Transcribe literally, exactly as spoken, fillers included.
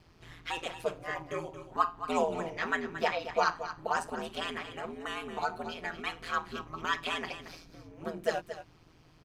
ให้เด็กฝึกงานดูว่าโกลมันนะมันใหญ่กว่าบอสคนนี้แค่ไหนแล้วแม่งบอสคนนี้นะแม่งทำผิดมากแค่ไหนมึงเจอ